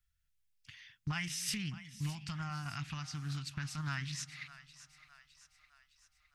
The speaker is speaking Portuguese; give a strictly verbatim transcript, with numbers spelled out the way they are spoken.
Mas sim, voltando a, a falar sobre os outros personagens,